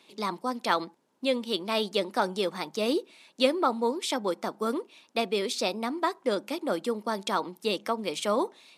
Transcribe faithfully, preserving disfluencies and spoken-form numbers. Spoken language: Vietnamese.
làm quan trọng, nhưng hiện nay vẫn còn nhiều hạn chế. Với mong muốn sau buổi tập huấn, đại biểu sẽ nắm bắt được các nội dung quan trọng về công nghệ số,